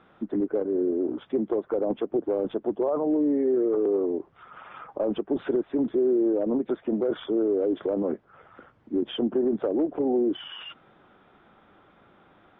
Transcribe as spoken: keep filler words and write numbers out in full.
utilizare știm toți care au început la începutul anului, a început să resimte anumite schimbări și aici la noi. Deci în privința lucrului și